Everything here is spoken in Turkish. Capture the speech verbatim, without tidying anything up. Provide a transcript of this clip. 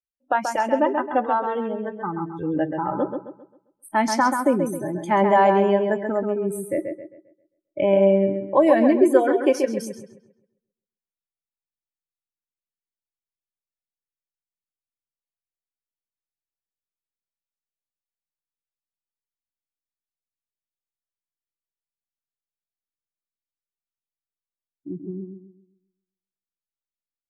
Başlarda ben akrabaların yanında kalmak durumunda kaldım. Sen şanslıymışsın, kendi ailenin yanında kalabilmişsin. Ee, o yönde bir zorluk yaşamıştık. Hı hı.